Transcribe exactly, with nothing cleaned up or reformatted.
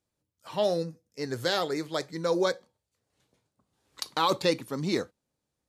home in the valley, it was like, you know what? I'll take it from here.